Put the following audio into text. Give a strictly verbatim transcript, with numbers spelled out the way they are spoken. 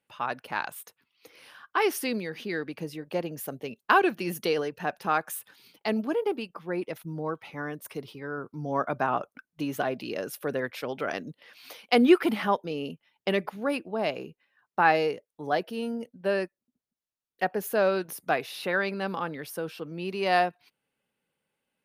podcast. I assume you're here because you're getting something out of these daily pep talks. And wouldn't it be great if more parents could hear more about these ideas for their children? And you can help me in a great way by liking the episodes, by sharing them on your social media,